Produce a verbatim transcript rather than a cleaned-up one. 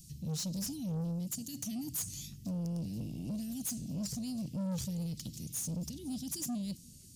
შეგიძლია იმეცი და თანაც რაღაც ხრივ ხარია კიდეც იმიტომ რომ ვიღაცას